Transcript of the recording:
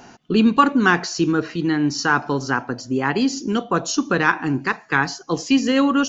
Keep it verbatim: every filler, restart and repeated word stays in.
L'import màxim a finançar pels àpats diaris no pot superar en cap cas els sis euros.